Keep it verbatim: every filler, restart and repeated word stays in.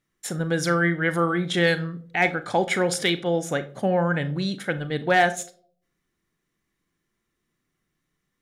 in the Missouri River region, agricultural staples like corn and wheat from the Midwest.